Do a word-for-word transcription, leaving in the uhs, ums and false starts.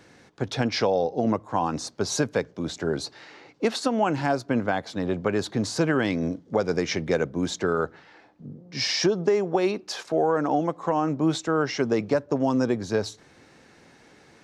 potential Omicron-specific boosters. If someone has been vaccinated but is considering whether they should get a booster, should they wait for an Omicron booster, or should they get the one that exists?